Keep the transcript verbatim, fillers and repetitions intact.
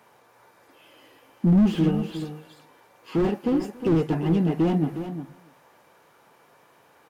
Muslos fuertes y de tamaño mediano.